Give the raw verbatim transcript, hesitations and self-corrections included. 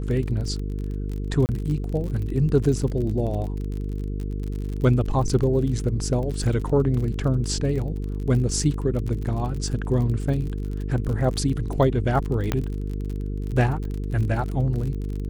vagueness to an equal and indivisible law. When the possibilities themselves had accordingly turned stale, when the secret of the gods had grown faint, had perhaps even quite evaporated, that, and that only,